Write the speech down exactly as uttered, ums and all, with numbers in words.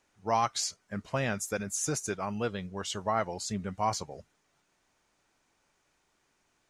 rocks, and plants that insisted on living where survival seemed impossible.